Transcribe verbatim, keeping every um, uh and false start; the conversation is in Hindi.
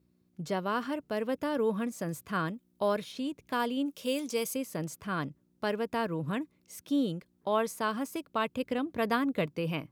जवाहर पर्वतारोहण संस्थान और शीतकालीन खेल जैसे संस्थान पर्वतारोहण, स्कीइंग और साहसिक पाठ्यक्रम प्रदान करते हैं।